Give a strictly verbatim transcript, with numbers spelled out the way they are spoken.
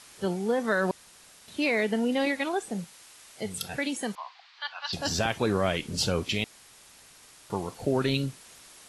deliver what you hear, then we know you're going to listen. It's that, pretty simple. That's exactly right. And so, Jan, for recording